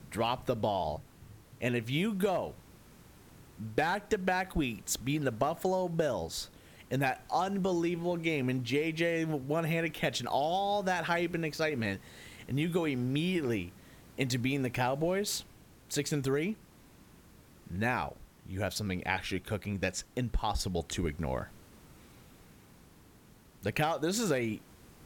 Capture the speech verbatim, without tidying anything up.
drop the ball. And if you go back-to-back weeks beating the Buffalo Bills in that unbelievable game and J J one-handed catch and all that hype and excitement, and you go immediately into beating the Cowboys six and three, now you have something actually cooking that's impossible to ignore. The Cow this is a